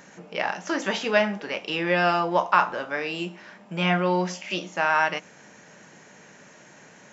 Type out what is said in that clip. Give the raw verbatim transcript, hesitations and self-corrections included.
ya so especially went to that area walk up the very narrow streets ah then